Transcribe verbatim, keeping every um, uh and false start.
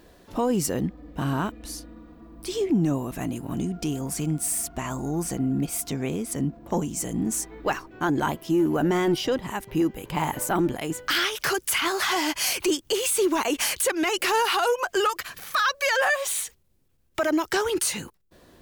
Poison, perhaps? Do you know of anyone who deals in spells and mysteries and poisons? Well, unlike you, a man should have pubic hair someplace. I could tell her the easy way to make her home look fabulous. But I'm not going to.